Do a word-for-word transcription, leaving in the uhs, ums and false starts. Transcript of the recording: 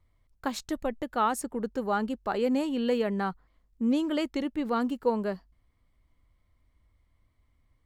கஷ்டப்பட்டு காசு குடுத்து வாங்கி பயனே இல்லை அண்ணா. நீங்களே திருப்பி வாங்கிக்கோங்க.